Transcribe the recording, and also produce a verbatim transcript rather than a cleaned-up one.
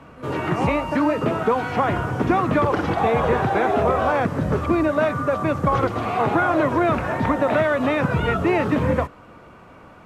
You can't do it, don't try it. JoJo saved his best for last. Between the legs of that Vince Carter, around the rim with the Larry Nance, and then just with the